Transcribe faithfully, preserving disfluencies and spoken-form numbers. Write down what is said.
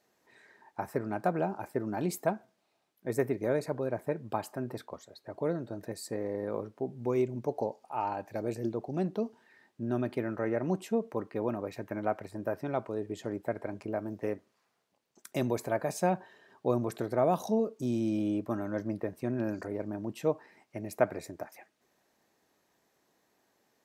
hacer una tabla, hacer una lista, es decir, que vais a poder hacer bastantes cosas, ¿de acuerdo? Entonces eh, os voy a ir un poco a través del documento, no me quiero enrollar mucho porque, bueno, vais a tener la presentación, la podéis visualizar tranquilamente en vuestra casa o en vuestro trabajo y, bueno, no es mi intención enrollarme mucho en esta presentación.